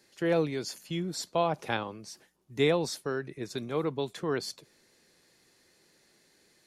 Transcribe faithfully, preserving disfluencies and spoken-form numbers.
Australia's few spa towns, Daylesford is a notable tourist.